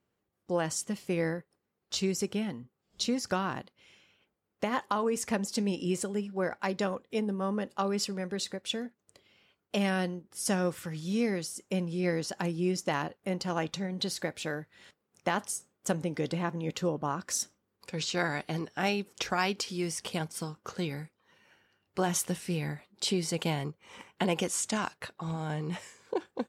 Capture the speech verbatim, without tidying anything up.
bless the fear, choose again, choose God. That always comes to me easily, where I don't, in the moment, always remember scripture. And so for years and years, I used that until I turned to scripture. That's something good to have in your toolbox. For sure. And I've tried to use cancel, clear, bless the fear, choose again. And I get stuck on